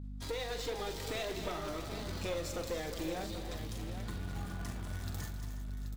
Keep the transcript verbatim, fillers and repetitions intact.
Terra chamada Terra de Barranco, que é esta terra aqui, ó.